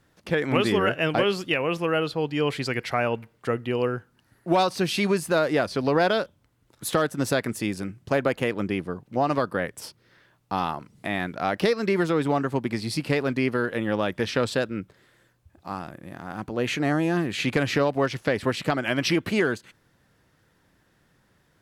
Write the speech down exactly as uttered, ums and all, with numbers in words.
Caitlin what is Lore- and what I, is yeah, what is Loretta's whole deal? She's like a child drug dealer. Well, so she was the yeah. So Loretta starts in the second season, played by Caitlin Dever, one of our greats. Um, and uh, Caitlin Dever is always wonderful because you see Caitlin Dever and you're like, this show's set in uh, yeah, Appalachian area. Is she going to show up? Where's her face? Where's she coming? And then she appears.